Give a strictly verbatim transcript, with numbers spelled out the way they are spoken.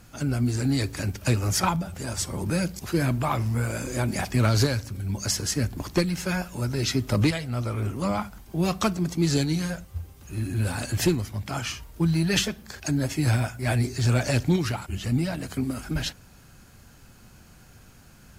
أن الميزانية كانت أيضا صعبة، فيها صعوبات وفيها بعض يعني احترازات من مؤسسات مختلفة، وهذا شيء طبيعي نظرا للوضع. وقدمت ميزانية ألفين وثمانية عشر واللي لا شك أن فيها يعني إجراءات موجعة للجميع، لكن ما فماش